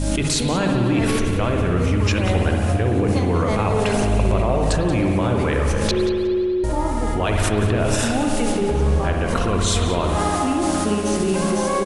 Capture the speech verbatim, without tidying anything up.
It's my belief that neither of you gentlemen know what you are about, but I'll tell you my way of it. Life or death, and a close run.